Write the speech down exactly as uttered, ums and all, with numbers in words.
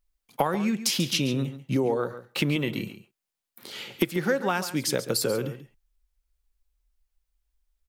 Are you teaching your community? If you heard last week's episode,